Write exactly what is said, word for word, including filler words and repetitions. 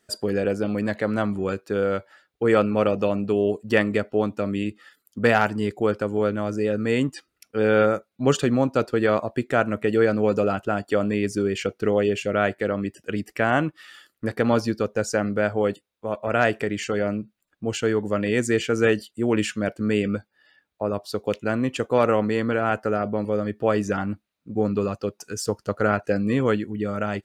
spoilerezem, hogy nekem nem volt ö, olyan maradandó gyenge pont, ami beárnyékolta volna az élményt. Ö, most, hogy mondtad, hogy a, a Picardnak egy olyan oldalát látja a néző és a Troi és a Riker, amit ritkán, nekem az jutott eszembe, hogy a, a Riker is olyan mosolyogva néz, és ez egy jól ismert mém alap szokott lenni, csak arra a mémre általában valami pajzán gondolatot szoktak rátenni, hogy ugye a